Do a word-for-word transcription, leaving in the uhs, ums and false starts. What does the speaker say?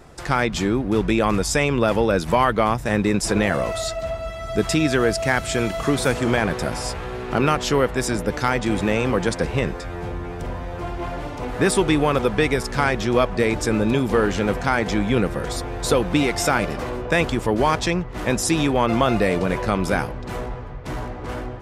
Kaiju will be on the same level as Vargoth and Incineros. The teaser is captioned Cruza Humanitas. I'm not sure if this is the Kaiju's name or just a hint. This will be one of the biggest Kaiju updates in the new version of Kaiju Universe, so be excited. Thank you for watching, and see you on Monday when it comes out.